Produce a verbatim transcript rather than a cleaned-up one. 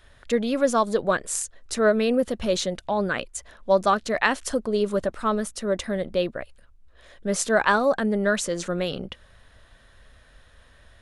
Doctor D resolved at once to remain with the patient all night, while Doctor F took leave with a promise to return at daybreak. Mister L and the nurses remained.